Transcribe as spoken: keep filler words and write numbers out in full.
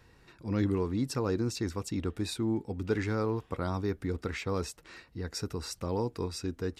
Ono jich bylo víc, ale jeden z těch zvacích dopisů obdržel právě Piotr Šelest. Jak se to stalo, to si teď